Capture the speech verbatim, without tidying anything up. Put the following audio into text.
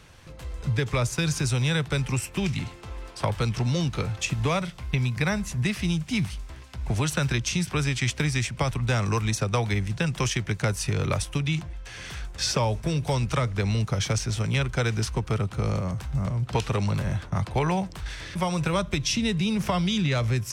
deplasări sezoniere pentru studii sau pentru muncă, ci doar emigranți definitivi, cu vârsta între cincisprezece și treizeci și patru de ani. Lor li se adaugă, evident, toți cei plecați la studii sau cu un contract de muncă așa sezonier, care descoperă că uh, pot rămâne acolo. V-am întrebat pe cine din familie aveți